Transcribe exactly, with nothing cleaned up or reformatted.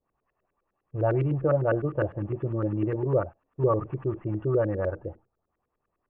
Labirintoan galduta sentitu nuen nire burua, zu aurkitu zintudanera arte.